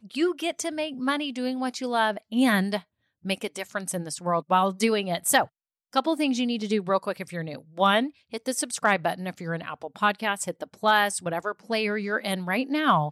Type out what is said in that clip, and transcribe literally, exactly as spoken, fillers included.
you get to make money doing what you love and make a difference in this world while doing it. So, a couple of things you need to do real quick if you're new. One, hit the subscribe button if you're in Apple Podcasts, hit the plus, whatever player you're in right now.